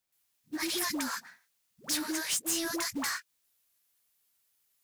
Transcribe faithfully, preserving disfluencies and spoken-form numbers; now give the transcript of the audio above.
ありがとう。ちょうど必要だった。